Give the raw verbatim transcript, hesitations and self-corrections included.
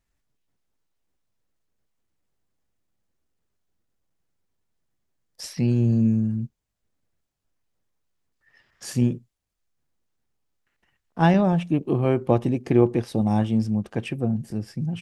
Sim, sim. Ah, eu acho que o Harry Potter ele criou personagens muito cativantes, assim.